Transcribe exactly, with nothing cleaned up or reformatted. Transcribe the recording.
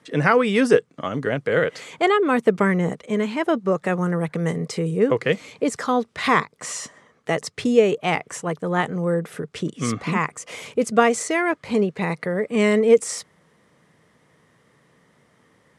and how we use it. I'm Grant Barrett. And I'm Martha Barnett, and I have a book I want to recommend to you. Okay. It's called Pax. That's P A X, like the Latin word for peace, mm-hmm. Pax. It's by Sarah Pennypacker, and it's